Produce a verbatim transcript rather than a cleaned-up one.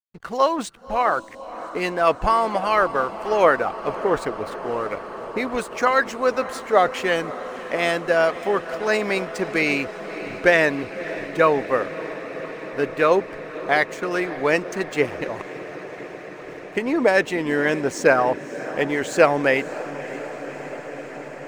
closed park in uh, Palm Harbor, Florida. Of course it was Florida. He was charged with obstruction and uh, for claiming to be Ben Dover. The dope actually went to jail. Can you imagine you're in the cell and your cellmate